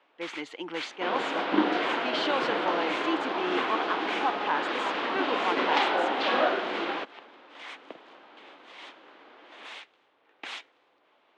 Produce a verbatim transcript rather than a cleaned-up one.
Business English skills. Be sure to follow D two B on Apple Podcasts, Google Podcasts.